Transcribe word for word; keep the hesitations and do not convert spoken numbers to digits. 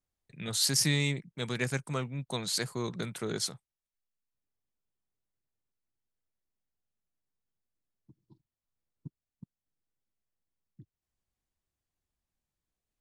No sé si me podrías dar como algún consejo dentro de eso.